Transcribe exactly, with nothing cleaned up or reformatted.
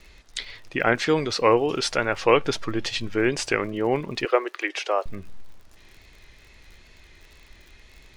Die Einführung des Euro ist ein Erfolg des politischen Willens der Union und ihrer Mitgliedstaaten.